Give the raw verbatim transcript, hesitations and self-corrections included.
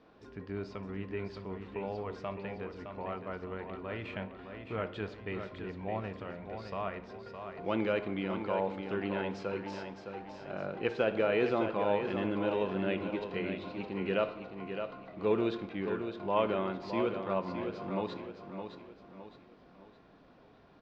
to do some readings for flow or something that's required by the regulation. We are just basically monitoring the sites. One guy can be on call for thirty-nine sites. Uh, if that guy is on call and in the middle of the night he gets paged, he can get up, he can get up, go to his computer, log on, see what the problem is, and most